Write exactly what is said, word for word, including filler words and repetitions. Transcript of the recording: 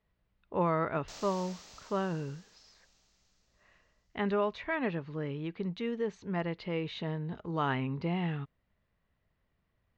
or a full close. And alternatively, you can do this meditation lying down.